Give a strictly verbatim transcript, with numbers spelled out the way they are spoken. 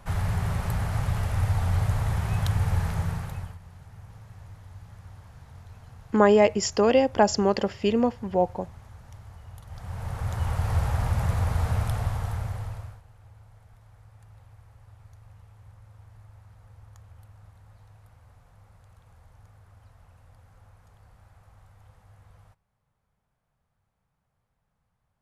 Моя история просмотров фильмов в окко.